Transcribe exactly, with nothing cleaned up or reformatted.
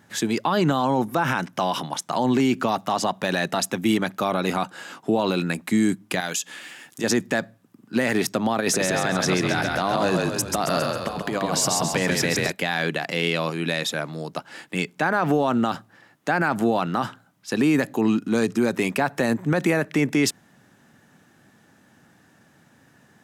syviä. Aina on ollut vähän tahmasta, on liikaa tasapelejä tai sitten viime kaudella ihan huolellinen kyykkäys. Ja sitten lehdistö marisee se aina siitä, siitä että Tapiolassa on perseistä käydä, ei ole yleisöä ja muuta. Niin tänä vuonna, tänä vuonna se liite kun lyötiin käteen, me tiedettiin tis